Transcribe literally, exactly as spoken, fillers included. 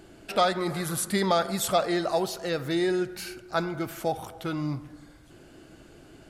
Wir steigen in dieses Thema Israel auserwählt, angefochten,